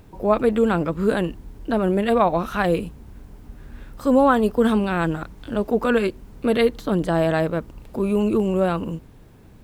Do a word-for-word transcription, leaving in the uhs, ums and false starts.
กูว่าไปดูหนังกับเพื่อนแต่มันไม่ได้บอกว่าใครคือเมื่อวานนี้กูทำงานอะแล้วกูก็เลยไม่ได้สนใจอะไรแบบกูยุ่งๆด้วยอะมึง